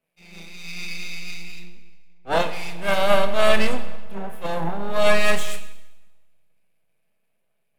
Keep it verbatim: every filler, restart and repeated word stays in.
وإذا مرضت فهو يشفين